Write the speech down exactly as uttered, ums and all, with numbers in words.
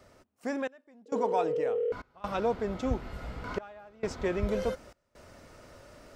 फिर मैंने पिंचू को कॉल किया। हाँ हेलो पिंचू, क्या यार ये स्टीयरिंग व्हील तो